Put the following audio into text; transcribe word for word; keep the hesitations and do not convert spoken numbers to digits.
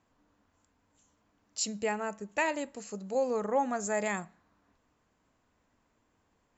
чемпионат италии по футболу рома заря